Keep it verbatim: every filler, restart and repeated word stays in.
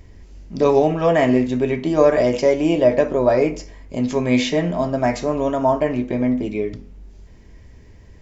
The Home Loan Eligibility or H L E letter provides information on the maximum loan amount and repayment period.